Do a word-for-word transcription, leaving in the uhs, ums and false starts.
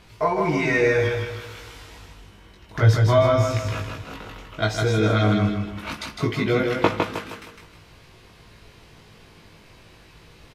Oh yeah. Quest bars. That's the um, cookie dough.